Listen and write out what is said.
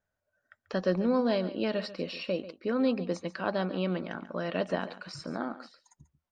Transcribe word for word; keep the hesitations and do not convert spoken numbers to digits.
Tātad nolēmi ierasties šeit, pilnīgi bez nekādām iemaņām, lai redzētu, kas sanāks?